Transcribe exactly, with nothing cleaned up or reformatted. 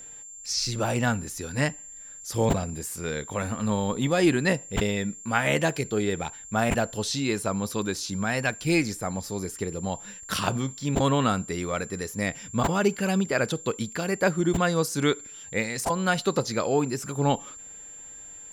芝居なんですよね。そうなんです。これあのいわゆるね、えー、前田家といえば前田利家さんもそうですし、前田慶次さんもそうですけれども、歌舞伎者なんて言われてですね、周りから見たらちょっとイカれた振る舞いをする、えー、そんな人たちが多いんですが、この